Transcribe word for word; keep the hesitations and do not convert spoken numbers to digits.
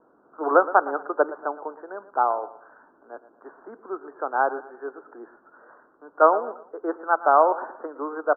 o lançamento da missão continental, né, discípulos missionários de Jesus Cristo. Então, esse Natal, sem dúvida,